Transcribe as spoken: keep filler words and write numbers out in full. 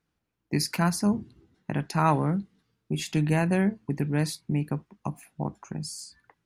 This castle had a tower which together with the rest make up a fortress.